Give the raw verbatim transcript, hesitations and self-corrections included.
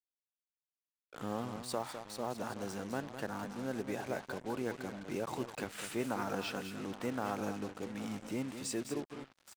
اه صح صح، ده احنا زمان كان عندنا اللي بيحلق كابوريا كان بياخد كفين على شلوتين على اللوكميتين في صدره.